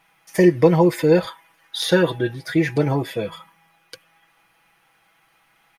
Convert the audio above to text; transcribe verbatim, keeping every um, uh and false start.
Stell Bonhoeffer, sœur de Dietrich Bonhoeffer.